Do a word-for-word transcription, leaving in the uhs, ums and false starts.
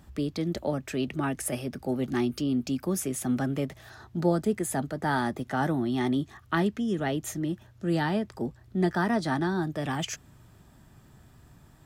patent और trademark सहित Covid nineteen टीकों से संबंधित बौद्धिक संपदा अधिकारों यानी आईपी राइट्स में रियायत को नकारा जाना अंतर्राष्ट्रीय